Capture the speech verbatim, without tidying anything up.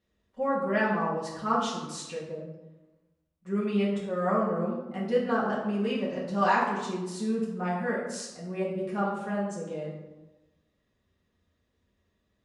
Poor Grandma was conscience-stricken, drew me into her own room, and did not let me leave it until after she had soothed my hurts and we had become friends again.